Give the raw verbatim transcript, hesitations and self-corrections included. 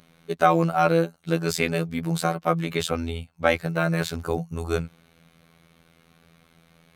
Town आरो लोगोसेनो बिबुंसार पाब्लिकेशननि बायखोन्दा नेरसोनखौ नुगोन।